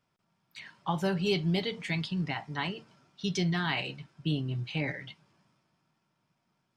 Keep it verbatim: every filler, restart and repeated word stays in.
Although he admitted drinking that night, he denied being impaired.